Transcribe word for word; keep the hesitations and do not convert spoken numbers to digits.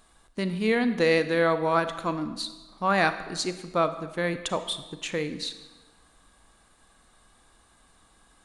Then here and there there are wide commons, high up as if above the very tops of the trees.